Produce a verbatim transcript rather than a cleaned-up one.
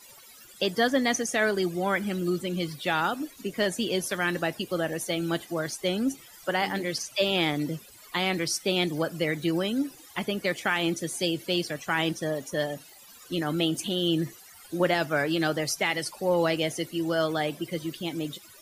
it doesn't necessarily warrant him losing his job because he is surrounded by people that are saying much worse things. But I understand, I understand what they're doing. I think they're trying to save face or trying to, to, you know, maintain whatever, you know, their status quo, I guess, if you will, like, because you can't make